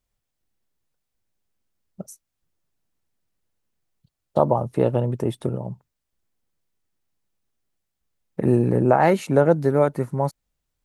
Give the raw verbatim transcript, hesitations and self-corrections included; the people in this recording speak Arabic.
بس طبعا في اغاني بتعيش طول العمر. اللي عايش لغايه دلوقتي في مصر